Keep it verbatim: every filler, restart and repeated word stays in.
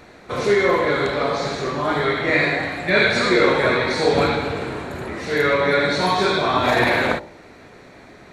A three-year-old girl dances from Mario again. No two-year-old girl is forward. The three-year-old girl is sponsored by